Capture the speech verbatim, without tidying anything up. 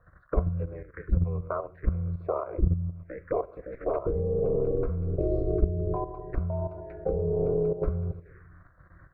Got an invisible mountain inside. They got to fly.